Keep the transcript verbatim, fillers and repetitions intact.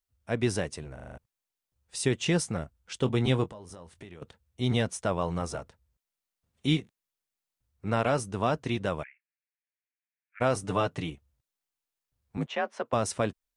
Обязательно. Все честно, чтобы не выползал вперед и не отставал назад. И на раз, два, три давай. Раз, два, три. Мчаться по асфальту.